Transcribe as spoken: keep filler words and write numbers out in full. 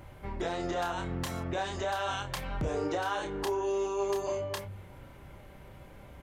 Ganja, ganja, ganjaku.